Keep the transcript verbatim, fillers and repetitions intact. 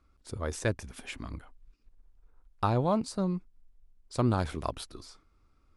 So I said to the fishmonger, "I want some, some nice lobsters."